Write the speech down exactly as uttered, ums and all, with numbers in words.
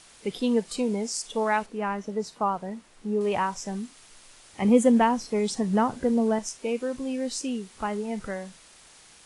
The king of Tunis tore out the eyes of his father, Muley Assem, and his ambassadors have not been the less favourably received by the emperor.